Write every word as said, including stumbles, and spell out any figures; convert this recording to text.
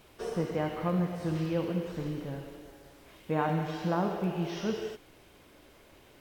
der komme zu mir und trinke. Wer an mich glaubt, wie die Schrift